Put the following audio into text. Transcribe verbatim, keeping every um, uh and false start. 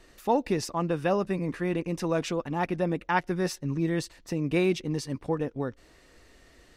focus on developing and creating intellectual and academic activists and leaders to engage in this important work.